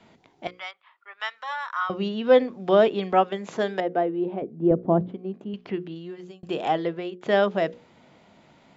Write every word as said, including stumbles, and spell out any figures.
And then remember, uh, we even were in Robinson whereby we had the opportunity to be using the elevator where